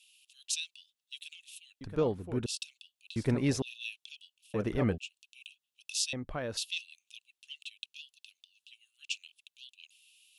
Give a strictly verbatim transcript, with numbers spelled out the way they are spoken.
For example, you cannot afford to build a Buddhist temple, but you can easily lay a pebble before the image of the Buddha with the same pious feeling that would prompt you to build the temple if you were rich enough to build one.